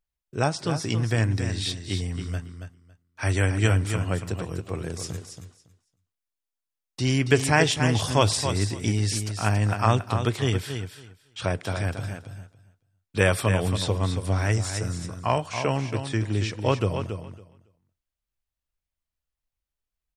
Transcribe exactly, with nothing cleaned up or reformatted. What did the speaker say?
Lasst uns inwendig im Hayom Yom von heute darüber lesen. Die Bezeichnung Chossid ist ein alter Begriff, schreibt der Rebbe, der von unseren Weisen auch schon bezüglich Odom